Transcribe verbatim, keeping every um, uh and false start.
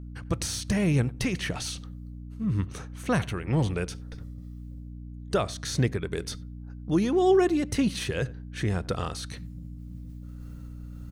but stay and teach us. Hmm, flattering, wasn't it? Dusk snickered a bit. Were you already a teacher? She had to ask.